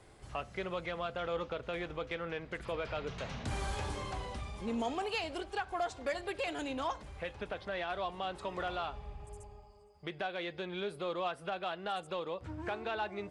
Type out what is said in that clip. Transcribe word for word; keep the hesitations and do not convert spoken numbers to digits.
ಹಕ್ಕಿನ ಬಗ್ಗೆ ಮಾತಾಡೋರು ಕರ್ತವ್ಯದ ಬಗ್ಗೆನೂ ನೆನ್ಪಿಟ್ಕೋಬೇಕಾಗುತ್ತೆ. ನಿಮ್ಮಮ್ಮನಿಗೆ ಎದುರುತ್ರ ಕೊಡೋಷ್ಟು ಬೆಳೆದ್ಬಿಟ್ಟೇನೋ ನೀನು? ಹೆತ್ತ ತಕ್ಷಣ ಯಾರು ಅಮ್ಮ ಅನ್ಸ್ಕೊಂಡ್ಬಿಡಲ್ಲ. ಬಿದ್ದಾಗ ಎದ್ದು ನಿಲ್ಲಿಸಿದವರು, ಹಸಿದಾಗ ಅನ್ನ ಹಾಕ್ದವ್ರು, ಕಂಗಾಲಾಗಿ